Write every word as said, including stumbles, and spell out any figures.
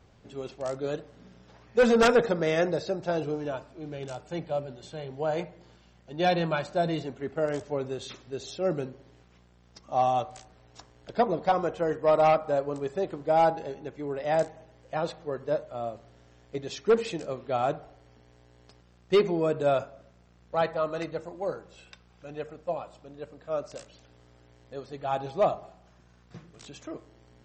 to us for our good. There's another command that sometimes we may not, we may not think of in the same way. And yet in my studies in preparing for this, this sermon, uh, a couple of commentaries brought out that when we think of God, and if you were to add, ask for a, de- uh, a description of God, people would uh, write down many different words, many different thoughts, many different concepts. They would say God is love, which is true.